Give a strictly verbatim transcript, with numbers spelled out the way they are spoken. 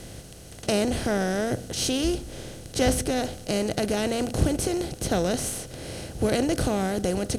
and her, she, Jessica, and a guy named Quentin Tillis were in the car. They went to